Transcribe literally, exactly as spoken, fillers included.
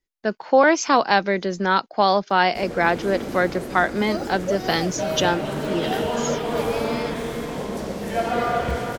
The course, however, does not qualify a graduate for Department of Defense jump units.